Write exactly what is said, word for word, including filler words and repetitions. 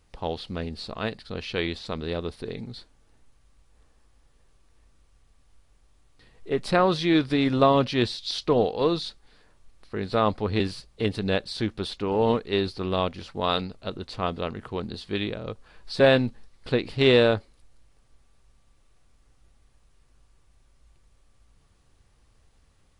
Pulse main site, because I show you some of the other things. It tells you the largest stores. For example, his Internet Superstore is the largest one at the time that I'm recording this video. So then click here,